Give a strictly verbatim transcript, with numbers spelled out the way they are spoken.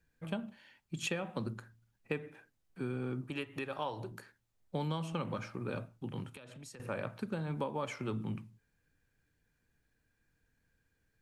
hiç şey yapmadık. Hep e, biletleri aldık. Ondan sonra başvuruda yap, bulunduk. Gerçi bir sefer yaptık. Hani ba- başvuruda bulunduk.